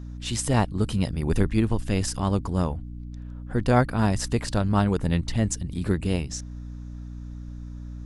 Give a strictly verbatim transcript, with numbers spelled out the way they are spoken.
She sat looking at me with her beautiful face all aglow, her dark eyes fixed on mine with an intense and eager gaze.